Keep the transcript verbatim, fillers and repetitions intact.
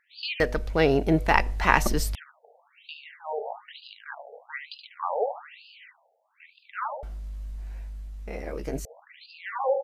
that the plane in fact passes through. There we can see.